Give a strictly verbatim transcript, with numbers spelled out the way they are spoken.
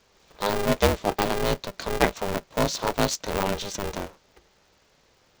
I'm waiting for Bellamy to come back from the Post Harvest Technology Centre